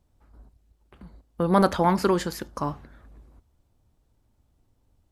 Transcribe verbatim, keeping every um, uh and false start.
얼마나 당황스러우셨을까.